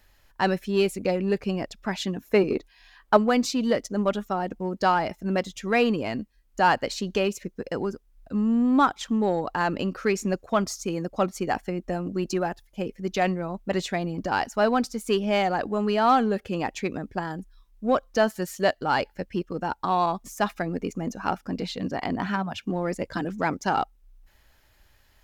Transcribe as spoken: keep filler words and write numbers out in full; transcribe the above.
um, a few years ago looking at depression of food. And when she looked at the modifiable diet for the Mediterranean diet that she gave to people, it was much more um, increase in the quantity and the quality of that food than we do advocate for the general Mediterranean diet. So I wanted to see here, like when we are looking at treatment plans, what does this look like for people that are suffering with these mental health conditions, and how much more is it kind of ramped up?